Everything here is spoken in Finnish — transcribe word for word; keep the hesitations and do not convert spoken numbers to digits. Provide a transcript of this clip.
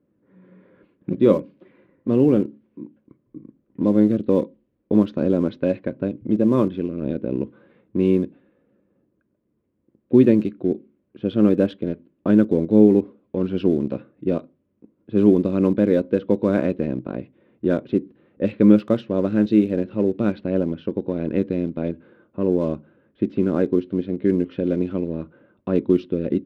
Mut joo, mä luulen, mä voin kertoa omasta elämästä ehkä, tai mitä mä oon silloin ajatellut, niin kuitenkin kun sä sanoit äsken, että aina kun on koulu, on se suunta, ja se suuntahan on periaatteessa koko ajan eteenpäin, ja sit ehkä myös kasvaa vähän siihen, että haluaa päästä elämässä koko ajan eteenpäin, haluaa sit siinä aikuistumisen kynnyksellä, niin haluaa aikuistua ja